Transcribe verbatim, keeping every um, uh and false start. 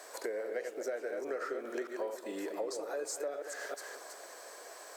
Auf der rechten Seite einen wunderschönen Blick auf die Außenalster.